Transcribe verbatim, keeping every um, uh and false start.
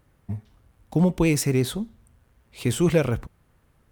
¿Cómo puede ser eso? Jesús le respondió: